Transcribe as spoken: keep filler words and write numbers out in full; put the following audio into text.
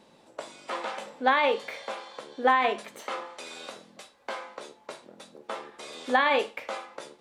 like, liked, like.